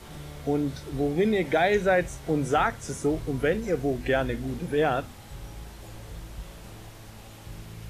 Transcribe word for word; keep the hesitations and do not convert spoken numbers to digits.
Und worin ihr geil seid und sagt es so. Und wenn ihr wo gerne gut wärt,